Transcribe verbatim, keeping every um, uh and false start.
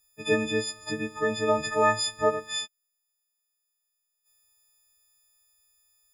The images to be printed onto glass products.